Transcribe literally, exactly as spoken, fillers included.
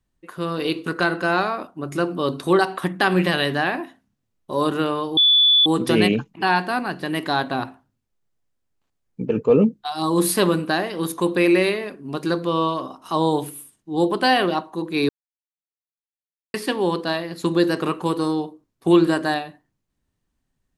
एक एक प्रकार का मतलब थोड़ा खट्टा मीठा रहता है। और वो चने का जी आटा आता है ना, चने का आटा, बिल्कुल। अ, उससे बनता है। उसको पहले मतलब अ, वो वो पता है आपको कि कैसे वो होता है, सुबह तक रखो तो फूल जाता है।